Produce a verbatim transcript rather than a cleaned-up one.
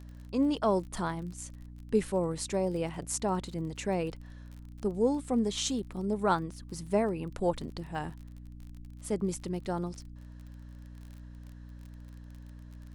In the old times, before Australia had started in the trade, the wool from the sheep on the runs was very important to her, said Mister MacDonald.